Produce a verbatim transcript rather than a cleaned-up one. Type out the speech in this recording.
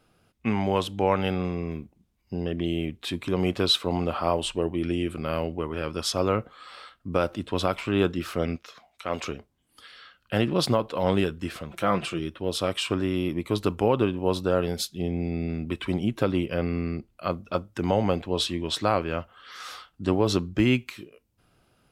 Mm, Was born in maybe two kilometers from the house where we live now, where we have the cellar, but it was actually a different country. And it was not only a different country, it was actually, because the border it was there in, in between Italy and at, at the moment was Yugoslavia, there was a big